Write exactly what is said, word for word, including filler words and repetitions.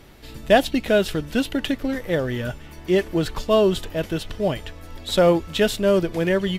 That's because for this particular area, it was closed at this point. So just know that whenever you